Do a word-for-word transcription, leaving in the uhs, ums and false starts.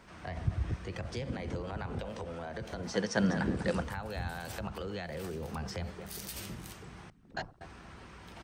Đây, thì cặp chép này thường nó nằm trong thùng đứt tinh xê đê xanh này nè, để mình tháo ra cái mặt lưỡi ra để review một bạn xem. Đây.